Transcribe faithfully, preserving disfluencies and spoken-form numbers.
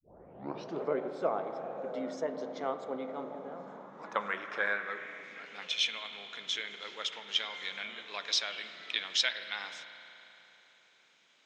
Still a very good side, but do you sense a chance when you come here now? I don't really care about Manchester United. I'm more concerned about West Bromwich Albion, and like I said, I think, you know, second half